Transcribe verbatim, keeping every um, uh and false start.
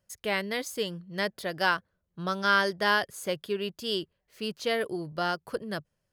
ꯁ꯭ꯀꯦꯅꯔꯁꯤꯡ ꯅꯠꯇ꯭ꯔꯒ ꯃꯉꯥꯜꯗ security feature ꯎꯕ ꯈꯨꯠꯅ